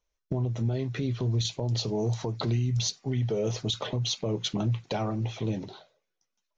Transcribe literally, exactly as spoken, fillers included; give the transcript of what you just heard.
One of the main people responsible for Glebe's rebirth was club spokesman Darren Flynn.